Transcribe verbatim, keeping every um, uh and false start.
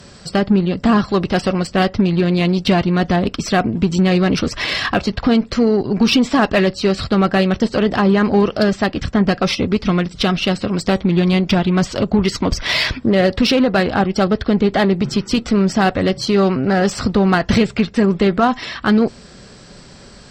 მილიონი დაახლოებით εκατს ორმოცდაათ მილიონიანი ჯარიმა დაეკისრა ბიძინა ივანიშვილს. არ ვიცი თქვენ თუ გუშინ სააპელაციო სხდომა გაიმართა სწორედ აი ამ ორ საკითხთან დაკავშირებით, რომელიც ჯამში εκατს ორმოცდაათ მილიონიან ჯარიმას გულისხმობს. თუ შეიძლება არ ვიცი ალბათ თქვენ დეტალებიც იცით სააპელაციო სხდომა დღეს გრძელდება, ანუ